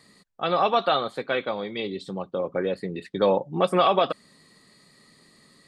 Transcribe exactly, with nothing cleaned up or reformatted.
あの、アバターの世界観をイメージしてもらったらわかりやすいんですけど、まあ、そのアバタ